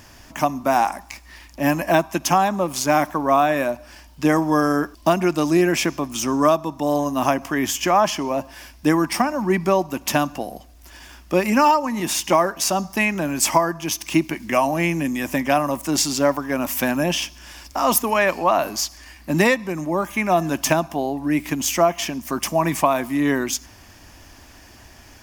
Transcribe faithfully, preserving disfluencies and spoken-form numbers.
come back. And at the time of Zechariah, there were, under the leadership of Zerubbabel and the high priest Joshua, they were trying to rebuild the temple. But you know how when you start something and it's hard just to keep it going and you think, I don't know if this is ever going to finish? That was the way it was. And they had been working on the temple reconstruction for twenty-five years.